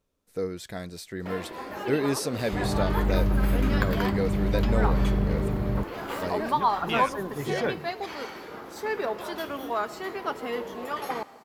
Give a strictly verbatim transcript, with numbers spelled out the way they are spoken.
those kinds of streamers, there is some heavy stuff that, you know, they go through that no one should go through. Like, 엄마가 너는 실비 빼고도 실비 없이 들은 거야. 실비가 제일 중요한 거.